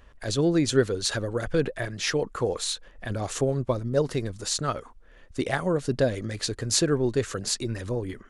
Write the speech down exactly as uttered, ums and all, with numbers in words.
As all these rivers have a rapid and short course and are formed by the melting of the snow, the hour of the day makes a considerable difference in their volume.